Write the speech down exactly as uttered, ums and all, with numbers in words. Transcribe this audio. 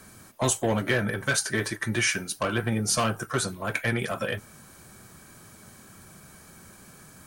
Osborn again investigated conditions by living inside the prison like any other inmate.